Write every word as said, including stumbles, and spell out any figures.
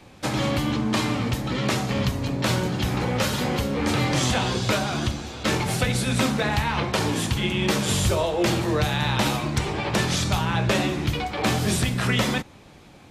Faces around, skin so brown, smiling, is increment.